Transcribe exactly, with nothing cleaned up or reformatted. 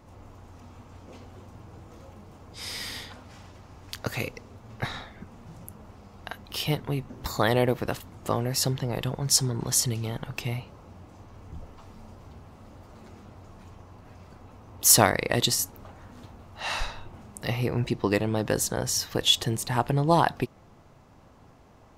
Okay. Can't we plan it over the phone or something? I don't want someone listening in, okay? Sorry, I just... I hate when people get in my business, which tends to happen a lot.